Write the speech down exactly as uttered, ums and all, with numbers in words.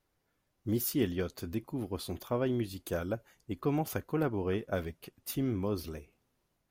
Missy Elliott découvre son travail musical et commence à collaborer avec Tim Mosley.